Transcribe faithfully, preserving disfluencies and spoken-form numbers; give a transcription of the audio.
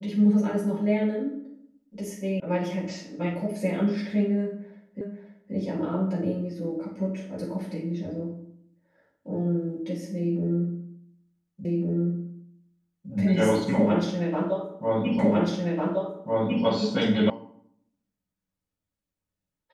Ich muss das alles noch lernen. Deswegen weil ich halt meinen Kopf sehr anstrenge, bin ich am Abend dann irgendwie so kaputt, also kopftechnisch, also. Und deswegen wegen finde Okay, ich's was so ma anstrengend, wenn man dort was so wa anstrengend, wenn man dort was was denn genau?